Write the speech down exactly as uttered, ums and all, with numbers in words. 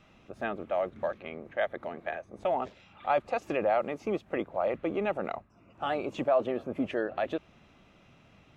the sounds of dogs barking, traffic going past, and so on. I've tested it out, and it seems pretty quiet, but you never know. Hi, it's your pal James from the future. I just